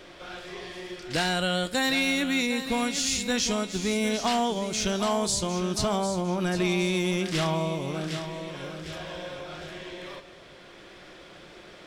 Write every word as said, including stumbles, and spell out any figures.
در غریبی کشته شد بی آشنا سلطان علی. یا